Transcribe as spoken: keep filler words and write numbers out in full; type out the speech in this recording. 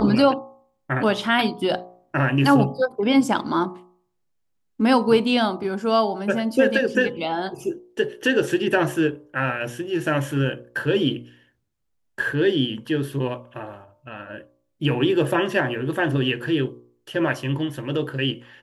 我们就啊我插一句，啊，你说。那我们就随便想吗？没有规定，比如说我们不，先确定是一个这这这人。是这这个实际上是啊、实际上是可以可以，就说啊啊、有一个方向，有一个范畴，也可以天马行空，什么都可以。